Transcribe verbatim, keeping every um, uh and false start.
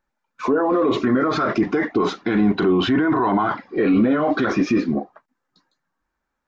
Fue uno de los primeros arquitectos en introducir en Roma el neoclasicismo.